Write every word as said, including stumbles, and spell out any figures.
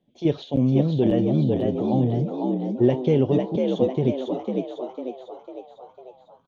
tire son nom de la ville de Grandly, laquelle recoupe son territoire.